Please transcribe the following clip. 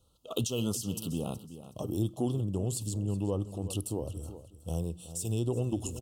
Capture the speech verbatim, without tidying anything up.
Jalen Smith gibi yani. Abi Eric Gordon'un bir de on sekiz milyon dolarlık kontratı var ya. Yani seneye de on dokuz